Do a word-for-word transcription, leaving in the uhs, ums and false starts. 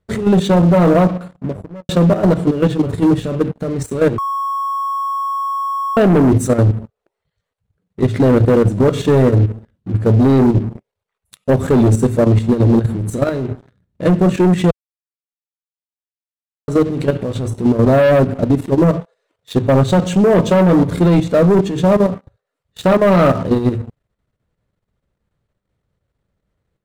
מתחיל לשעבדן, רק בחודש הבא אנחנו נראה שמתחילים לשעבד את עם ישראל. הם במצרים. יש להם את ארץ גושן, מקבלים אוכל יוסף המשנה למלך מצרים. אין פה שום ש... הזאת נקראת פרשת סתומה. אולי עדיף לומר שפרשת שמות, שם מתחילה ההשתעבוד, ששם, שם... אה,